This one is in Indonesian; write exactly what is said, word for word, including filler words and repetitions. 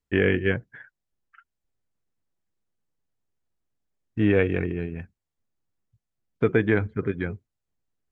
Iya, iya. Iya, iya, iya, iya. Setuju, setuju.